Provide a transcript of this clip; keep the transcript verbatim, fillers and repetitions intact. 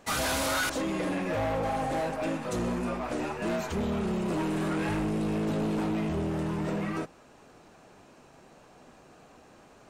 all I have to do is dream.